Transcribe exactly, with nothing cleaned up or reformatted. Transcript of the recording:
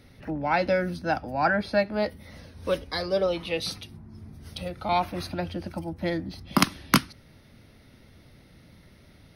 why there's that water segment, but I literally just took off and just connected with a couple pins.